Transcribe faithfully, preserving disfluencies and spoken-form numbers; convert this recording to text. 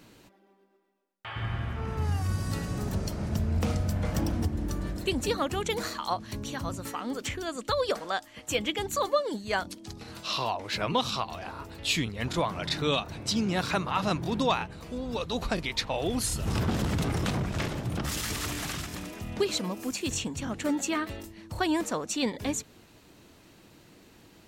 定金澳洲真好，票子、房子、车子都有了，简直跟做梦一样。好什么好呀？去年撞了车，今年还麻烦不断，我都快给愁死了。为什么不去请教专家？欢迎走进 S。